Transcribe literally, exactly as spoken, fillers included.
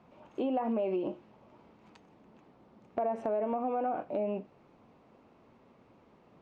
y las medí para saber más o menos en